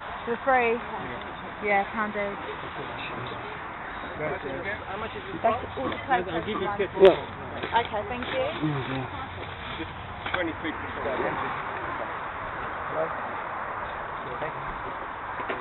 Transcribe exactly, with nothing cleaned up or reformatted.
For free? Yeah, can do. How much is it? That's all the clothes. I'll give you fifty. Okay, thank you. Just twenty-three percent.